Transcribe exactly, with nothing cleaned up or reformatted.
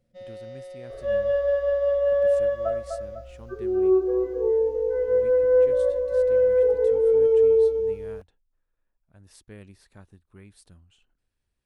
It was a misty afternoon, but the February sun shone dimly, and we could just distinguish the two fir trees in the yard and the sparely scattered gravestones.